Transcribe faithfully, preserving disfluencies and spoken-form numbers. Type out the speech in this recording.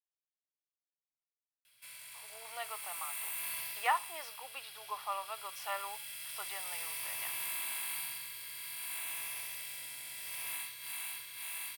Głównego tematu. Jak nie zgubić długofalowego celu w codziennej rutynie?